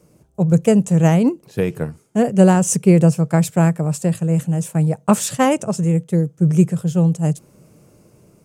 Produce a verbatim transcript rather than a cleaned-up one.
op bekend terrein. Zeker. De laatste keer dat we elkaar spraken was ter gelegenheid van je afscheid als directeur publieke gezondheid